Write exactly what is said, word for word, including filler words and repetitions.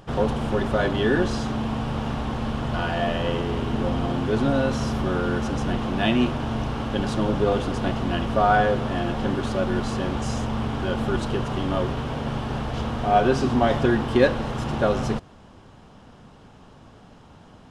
Close to forty-five years. I own my own business for since nineteen ninety. Been a snowmobiler since nineteen ninety-five and a timber sledder since the first kits came out. Uh, this is my third kit. It's two thousand six.